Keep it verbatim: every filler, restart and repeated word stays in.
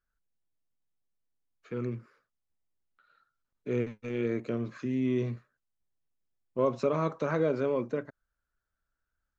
فيلم. إيه إيه، كان في. هو بصراحة أكتر حاجة زي ما قلت لك